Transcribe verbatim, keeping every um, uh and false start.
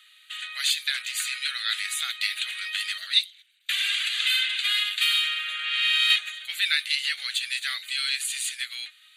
Washington D C မြို့တော်ကနေစတင်ထုတ်လွှင့်ပေးနေပါပြီ။ COVID nineteen အရေးပေါ်အခြေအနေကြောင့် V O A စီစဉ်တွေကို